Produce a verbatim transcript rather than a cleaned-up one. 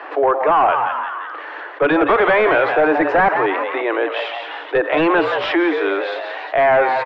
for God. But in the book of Amos, that is exactly the image that Amos chooses as